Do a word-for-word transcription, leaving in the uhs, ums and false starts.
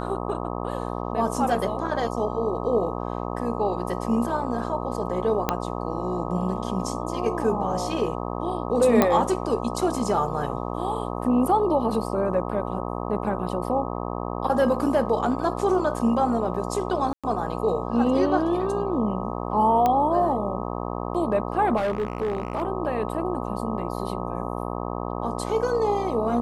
와, 진짜 네팔에서? 네팔에서 어, 그거 이제 등산을 하고서 내려와가지고 먹는 김치찌개 그 맛이 어, 정말 네. 아직도 잊혀지지 않아요. 등산도 하셨어요? 네팔 가, 네팔 가셔서? 아, 네, 뭐 근데 뭐 안나푸르나 등반을 막 며칠 동안 한 건 아니고 한 일 박 이 일 정도. 음, 네. 아, 또 네팔 말고 또 다른 데 최근에 가신 데 있으신가요? 아, 최근에 여행